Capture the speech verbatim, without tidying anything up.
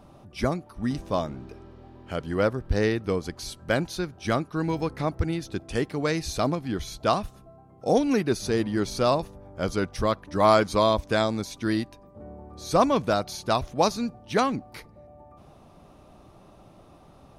Junk refund. Have you ever paid those expensive junk removal companies to take away some of your stuff? Only to say to yourself, as a truck drives off down the street, some of that stuff wasn't junk.